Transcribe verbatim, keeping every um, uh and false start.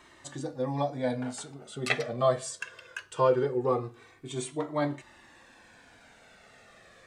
because they're all at the ends, so we can get a nice tidy little run. It's just when